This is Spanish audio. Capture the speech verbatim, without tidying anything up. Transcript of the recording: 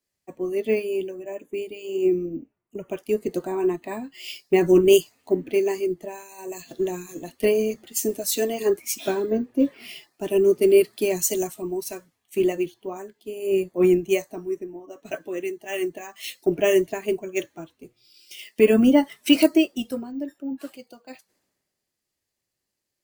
para poder eh, lograr ver eh, los partidos que tocaban acá. Me aboné, compré las entradas, las, las, las tres presentaciones anticipadamente para no tener que hacer la famosa fila virtual que hoy en día está muy de moda para poder entrar, entrar, comprar entradas en cualquier parte. Pero mira, fíjate, y tomando el punto que tocas